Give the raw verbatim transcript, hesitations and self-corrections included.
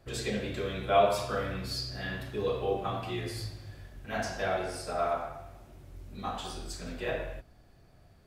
I'm just going to be doing valve springs and billet ball pump gears, and that's about as uh, much as it's going to get.